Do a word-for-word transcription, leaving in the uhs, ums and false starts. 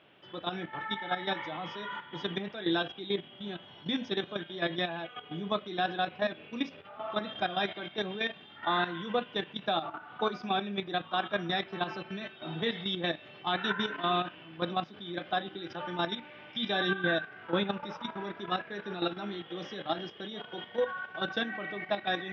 अस्पताल में भर्ती कराया गया, जहां से उसे बेहतर इलाज के लिए बिम्स रेफर किया गया है। युवक इलाजरत है। पुलिस त्वरित कार्रवाई करते हुए युवक के पिता को इस मामले में गिरफ्तार कर न्यायिक हिरासत में भेज दी है। आगे भी बदमाशों की गिरफ्तारी के लिए छापेमारी की जा रही है। वहीं हम तीसरी खबर की बात करें तो नालंदा में एक दिवसीय राज्य स्तरीय खो खो और चयन प्रतियोगिता का आयोजन